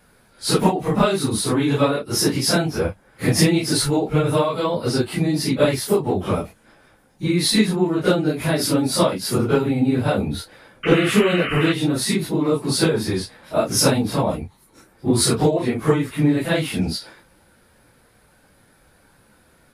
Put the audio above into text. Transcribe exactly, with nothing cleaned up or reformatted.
Support proposals to redevelop the city centre. Continue to support Plymouth Argyle as a community-based football club. Use suitable redundant council-owned sites for the building of new homes, but ensuring the provision of suitable local services at the same time. Will support improved communications.